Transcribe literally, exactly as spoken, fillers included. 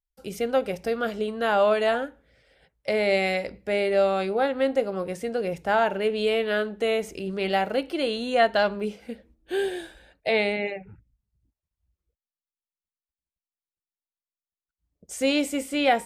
y siento que estoy más linda ahora, eh, pero igualmente como que siento que estaba re bien antes y me la recreía también. Eh, sí, sí, sí,